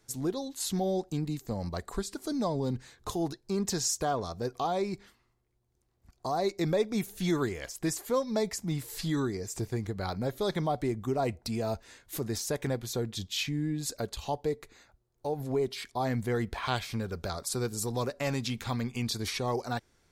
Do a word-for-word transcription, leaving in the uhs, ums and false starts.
little small indie film by Christopher Nolan called Interstellar that I... I, it made me furious. This film makes me furious to think about. And I feel like it might be a good idea for this second episode to choose a topic of which I am very passionate about so that there's a lot of energy coming into the show. And I